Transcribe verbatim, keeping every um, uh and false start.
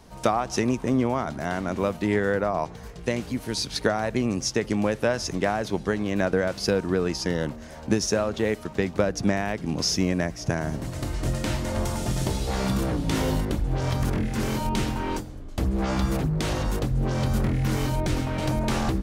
thoughts, anything you want, man. I'd love to hear it all. Thank you for subscribing and sticking with us. And guys, we'll bring you another episode really soon. This is L J for Big Buds Mag, and we'll see you next time.